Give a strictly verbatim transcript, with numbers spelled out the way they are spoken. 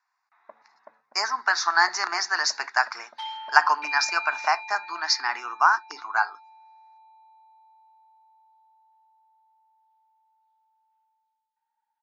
És un personatge més de l'espectacle, la combinació perfecta d'un escenari urbà i rural.